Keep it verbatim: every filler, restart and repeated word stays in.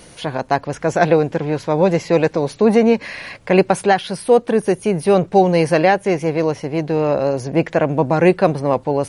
Так вы сказали ў інтэрв'ю «Свабодзе» сёлета ў студзені, калі пасля шэсцьсот трыццаць дзён поўнай ізаляцыі з'явілася відэо з Віктарам Бабарыкам з Новапола